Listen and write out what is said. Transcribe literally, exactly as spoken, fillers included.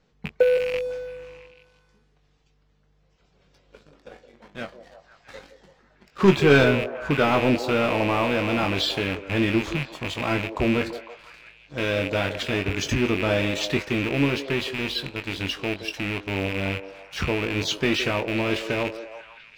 Ja. Goed, uh, goedenavond uh, allemaal. Ja, mijn naam is uh, Henny Loeven, zoals al aangekondigd. Uh, dagelijks leden bestuurder bij Stichting de Onderwijsspecialisten. Dat is een schoolbestuur voor uh, scholen in het speciaal onderwijsveld.